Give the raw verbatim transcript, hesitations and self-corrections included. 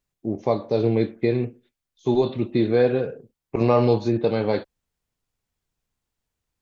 o facto de estás no meio pequeno, se o outro tiver, por norma o vizinho também vai